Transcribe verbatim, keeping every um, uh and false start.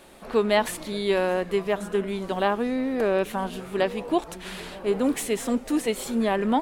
Commerce qui euh, déverse de l'huile dans la rue, enfin euh, je vous la fais courte, et donc ce sont tous ces signalements